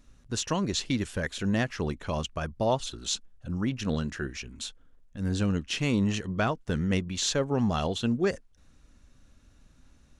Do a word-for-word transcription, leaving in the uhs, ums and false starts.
The strongest heat effects are naturally caused by bosses and regional intrusions, and the zone of change about them may be several miles in width.